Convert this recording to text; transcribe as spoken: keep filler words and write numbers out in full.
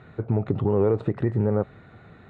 ممكن تكون غيرت فكرتي ان انا